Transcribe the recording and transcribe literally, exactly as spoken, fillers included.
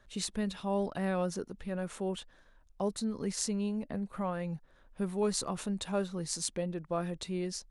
She spent whole hours at the pianoforte, alternately singing and crying, her voice often totally suspended by her tears.